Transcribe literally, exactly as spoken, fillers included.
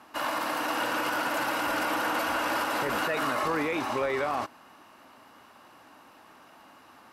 Taking the three eighths blade off.